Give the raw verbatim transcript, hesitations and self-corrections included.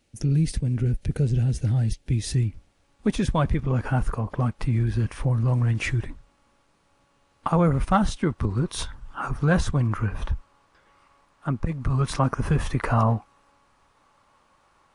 the least wind drift because it has the highest B C, which is why people like Hathcock like to use it for long range shooting. However, faster bullets have less wind drift, and big bullets like the fifty cal